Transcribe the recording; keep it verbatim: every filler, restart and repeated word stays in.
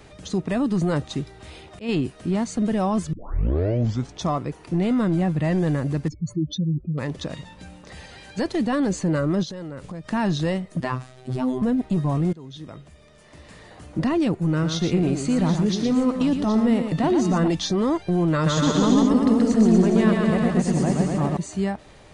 što u prevodu znači: ej, ja sam bre ozbiljan čovek, nemam ja vremena da besposličarim i lenčarim. Zato je danas sa nama žena koja kaže da ja umem i volim da uživam. Dalje u našoj emisiji razmišljamo i o tome da li zvanično u našu novu metodu zanimanja profesija